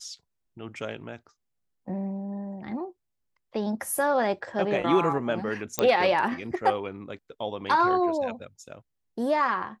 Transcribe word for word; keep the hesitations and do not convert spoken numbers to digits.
mechs? No giant mechs? Mm, I don't think so. I could okay, be wrong. You would have remembered. It's like yeah, the, yeah. the intro and like the, all the main oh, characters have them. So yeah,